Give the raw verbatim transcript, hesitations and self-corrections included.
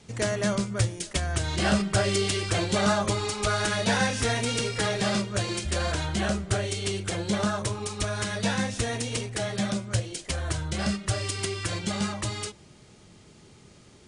لبيك لبيك اللهم لا شريك لبيك لبيك اللهم لا شريك لبيك لبيك اللهم